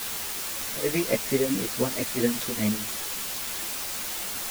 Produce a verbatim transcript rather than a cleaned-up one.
Every accident is one accident too many.